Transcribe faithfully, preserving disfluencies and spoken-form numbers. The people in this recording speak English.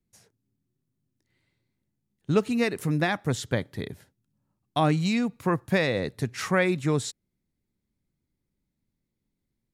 Looking at it from that perspective, are you prepared to trade your